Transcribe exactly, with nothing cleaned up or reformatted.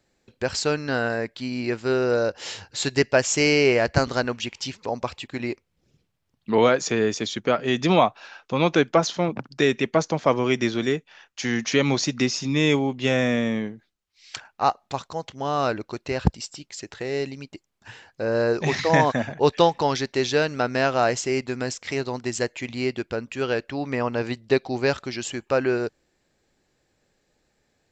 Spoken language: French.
Personne euh, qui veut euh, se dépasser et atteindre un objectif en particulier. Ouais, c'est, c'est super. Et dis-moi, pendant tes passe-temps, tes, tes passe-temps favoris, désolé, tu, tu aimes aussi dessiner ou bien... Ah, par contre, moi, le côté artistique, c'est très limité. Euh, autant, autant quand j'étais jeune, ma mère a essayé de m'inscrire dans des ateliers de peinture et tout, mais on a vite découvert que je suis pas le